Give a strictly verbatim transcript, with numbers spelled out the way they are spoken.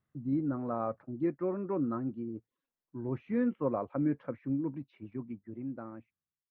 디 낭라 총계 조른조 난기 로슌 조라 함유 탑슝 루비 치조기 규림당